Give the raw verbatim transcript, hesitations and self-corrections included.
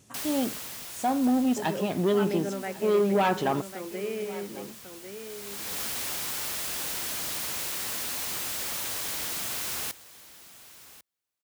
I think some movies I can't really just fully watch it. I'm